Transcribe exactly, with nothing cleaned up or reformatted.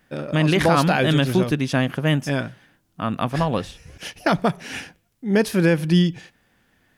Uh, mijn lichaam en mijn voeten die zijn gewend ja. aan, aan van alles. Ja, maar Medvedev die